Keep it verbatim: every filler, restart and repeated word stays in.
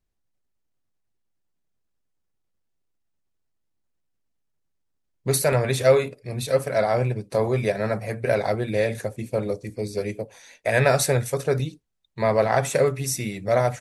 بص، انا ماليش قوي ماليش قوي في الالعاب اللي بتطول. يعني انا بحب الالعاب اللي هي الخفيفه اللطيفه الظريفه. يعني انا اصلا الفتره دي ما بلعبش قوي بي سي، بلعب